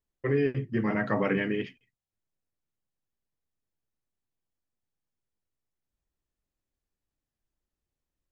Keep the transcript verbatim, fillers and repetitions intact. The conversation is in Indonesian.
Oh, nih, gimana kabarnya nih?